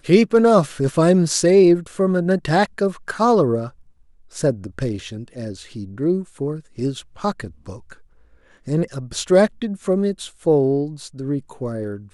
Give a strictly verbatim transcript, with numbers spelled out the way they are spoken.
"Keep enough if I'm saved from an attack of cholera," said the patient as he drew forth his pocketbook and abstracted from its folds the required